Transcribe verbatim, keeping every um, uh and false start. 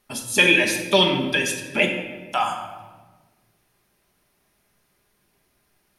sellest tundest petta.